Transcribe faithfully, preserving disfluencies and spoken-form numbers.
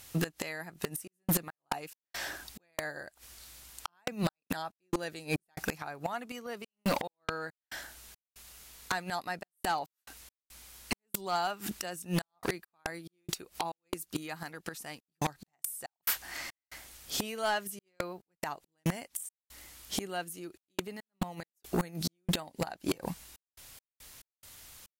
that there have been seasons in my life where I might not be living exactly how I want to be living, or I'm not my best self. His love does not require you to always be one hundred percent your best self. He loves you without limits. He loves you even in the moments when you don't love you.